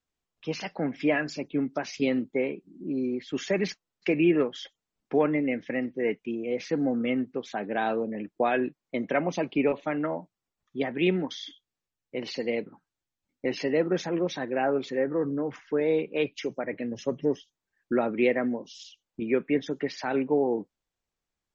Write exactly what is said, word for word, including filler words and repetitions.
que es la confianza que un paciente y sus seres queridos ponen enfrente de ti, ese momento sagrado en el cual entramos al quirófano y abrimos el cerebro. El cerebro es algo sagrado, el cerebro no fue hecho para que nosotros lo abriéramos. Y yo pienso que es algo